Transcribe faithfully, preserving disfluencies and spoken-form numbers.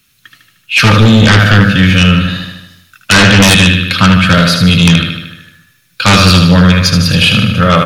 Shortly after infusion, iodinated contrast medium causes a warming sensation throughout